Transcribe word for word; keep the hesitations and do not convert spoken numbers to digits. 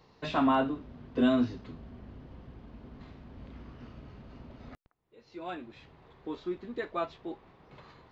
é chamado trânsito. Esse ônibus possui trinta e quatro